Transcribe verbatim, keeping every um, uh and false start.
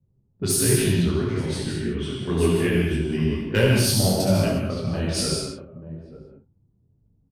The station's original studios were located in the then small town of Mesa.